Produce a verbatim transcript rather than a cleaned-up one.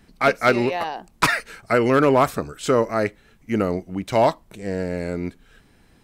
I I, you, yeah. I I learn a lot from her. So I, you know, we talk and